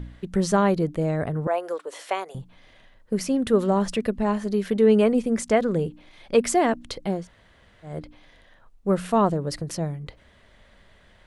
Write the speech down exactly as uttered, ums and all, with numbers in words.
He presided there and wrangled with Fanny, who seemed to have lost her capacity for doing anything steadily, except, as he said, where father was concerned.